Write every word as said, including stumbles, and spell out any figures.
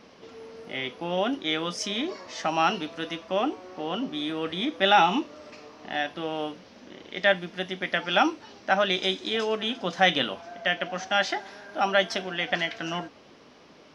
এই কোণ এওসি সমান বিপরীত কোণ কোণ বিওডি পেলাম। তো এটার বিপরীত এটা পেলাম, তাহলে এই এওডি কোথায় গেল, এটা একটা প্রশ্ন আসে। তো আমরা ইচ্ছে করলে এখানে একটা নোট